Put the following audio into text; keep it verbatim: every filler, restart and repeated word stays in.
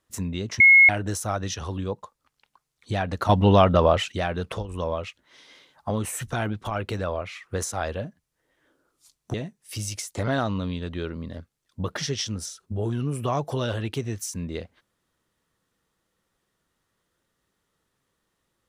diye. Çünkü yerde sadece halı yok. Yerde kablolar da var. Yerde toz da var. Ama süper bir parke de var vesaire. Fiziks temel anlamıyla diyorum yine. Bakış açınız, boynunuz daha kolay hareket etsin diye.